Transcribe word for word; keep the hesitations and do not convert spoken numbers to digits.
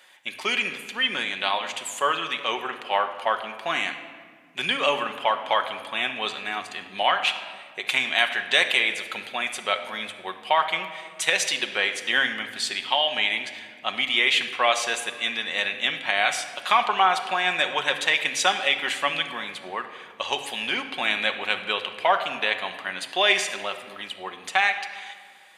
including the three million dollars to further the Overton Park parking plan. The new Overton Park parking plan was announced in March. It came after decades of complaints about Greens Ward parking, testy debates during Memphis City Hall meetings, a mediation process that ended at an impasse, a compromise plan that would have taken some acres from the Greens Ward, a hopeful new plan that would have built a parking deck on Prentice Place and left the Greens Ward intact,